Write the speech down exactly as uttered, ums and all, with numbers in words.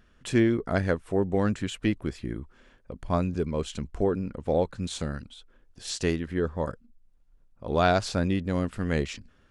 Two, I have forborne to speak with you upon the most important of all concerns, the state of your heart. Alas, I need no information.